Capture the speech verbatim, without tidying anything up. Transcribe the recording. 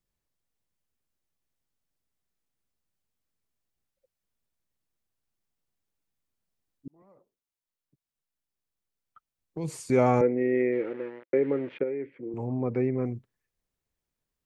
بص يعني انا دايما شايف ان هما دايما